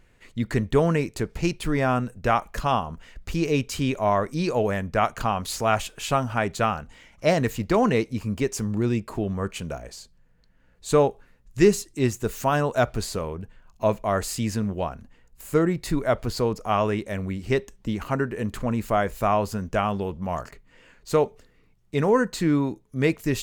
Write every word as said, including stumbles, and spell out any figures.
You can donate to patreon.com, P-A-T-R-E-O-N dot com slash Shanghai John. And if you donate, you can get some really cool merchandise. So this is the final episode of our season one. thirty-two episodes, Ali, and we hit the one hundred twenty-five thousand download mark. So in order to make this